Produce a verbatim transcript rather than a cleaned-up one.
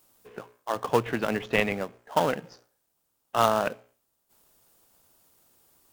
our culture's understanding of tolerance. Uh,